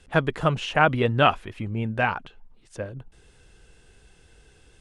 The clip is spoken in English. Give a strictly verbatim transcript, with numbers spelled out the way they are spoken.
have become shabby enough, if you mean that, he said.